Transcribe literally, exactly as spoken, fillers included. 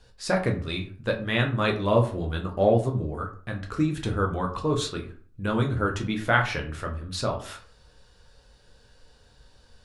Secondly, that man might love woman all the more, and cleave to her more closely, knowing her to be fashioned from himself.